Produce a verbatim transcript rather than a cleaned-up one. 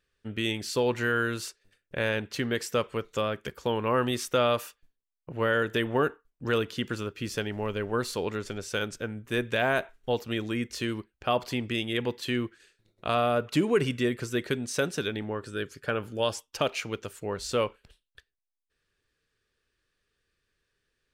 being soldiers and too mixed up with uh, like the clone army stuff, where they weren't really keepers of the peace anymore. They were soldiers in a sense. And did that ultimately lead to Palpatine being able to uh, do what he did because they couldn't sense it anymore because they've kind of lost touch with the Force. So